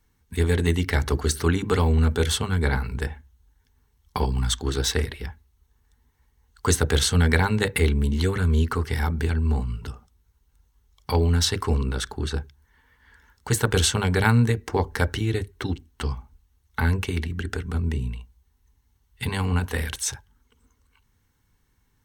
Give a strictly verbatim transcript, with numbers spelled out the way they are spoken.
di aver dedicato questo libro a una persona grande. Ho una scusa seria. Questa persona grande è il miglior amico che abbia al mondo. Ho una seconda scusa. Questa persona grande può capire tutto, anche i libri per bambini. E ne ho una terza.